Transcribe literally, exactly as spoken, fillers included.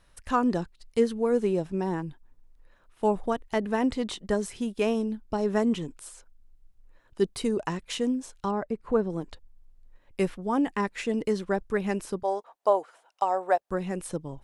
conduct is worthy of man. For what advantage does he gain by vengeance? The two actions are equivalent. If one action is reprehensible, both are reprehensible.